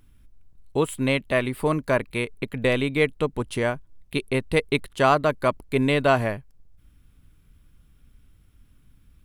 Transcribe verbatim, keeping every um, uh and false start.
ਉਸ ਨੇ ਟੈਲੀਫੋਨ ਕਰਕੇ ਇਕ ਡੈਲੀਗੇਟ ਤੋਂ ਪੁੱਛਿਆ ਕਿ ਇੱਥੇ ਇਕ ਚਾਹ ਦਾ ਕੱਪ ਕਿੰਨੇ ਦਾ ਹੈ.